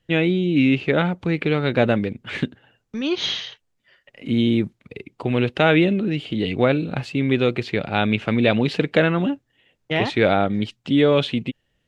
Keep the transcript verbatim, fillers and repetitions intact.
Y ahí y dije, ah, puede que lo haga acá también. Mish. Y eh, como lo estaba viendo, dije, ya, igual así invito que sea a mi familia muy cercana nomás, que ¿Ya? sea a mis tíos y tías.